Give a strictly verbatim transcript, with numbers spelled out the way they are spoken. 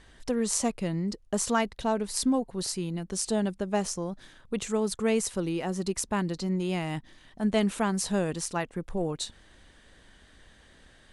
After a second, a slight cloud of smoke was seen at the stern of the vessel, which rose gracefully as it expanded in the air, and then Franz heard a slight report.